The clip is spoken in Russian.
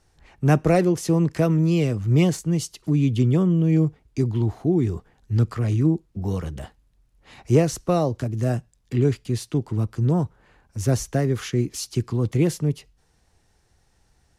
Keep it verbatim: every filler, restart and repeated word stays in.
Направился он ко мне в местность уединенную и глухую на краю города. Я спал, когда легкий стук в окно, заставивший стекло треснуть,